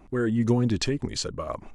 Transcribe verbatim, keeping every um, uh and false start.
"Where are you going to take me?" said Bob.